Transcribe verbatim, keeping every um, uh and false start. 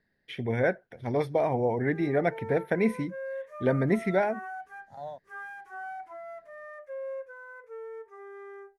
شبهات خلاص بقى، هو اوريدي رمى الكتاب فنسي. لما نسي بقى اه